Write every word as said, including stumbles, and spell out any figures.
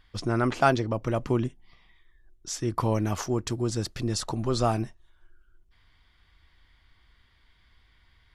Sina namhlanje ke baphulaphuli sikhona futhi ukuze siphinde sikhumbuzane